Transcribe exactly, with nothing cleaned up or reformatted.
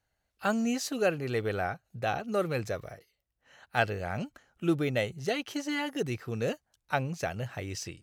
आंनि सुगारनि लेबेलआ दा नर्मेल जाबाय आरो आं लुबैनाय जायखिजाया गोदैखौनो आं जानो हायोसै।